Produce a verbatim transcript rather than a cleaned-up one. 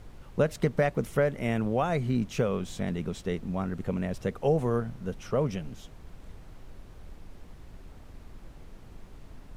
Let's get back with Fred and why he chose San Diego State and wanted to become an Aztec over the Trojans.